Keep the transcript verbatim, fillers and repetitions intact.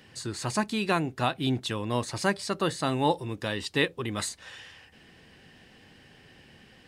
佐々木眼科院長の佐々木聡さんをお迎えしております。